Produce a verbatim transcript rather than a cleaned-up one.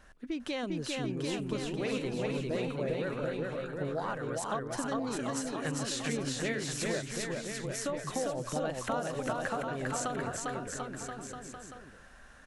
We began this stream was waiting on the Banquet River. The water was up to the knees, and the stream very swift. So cold that I thought it would have cut me in sun.